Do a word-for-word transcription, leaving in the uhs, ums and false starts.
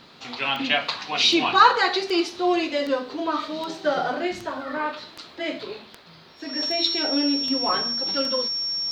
Și partea acestei istorii de cum a fost restaurat Petru se găsește în Ioan, capitolul douăzeci.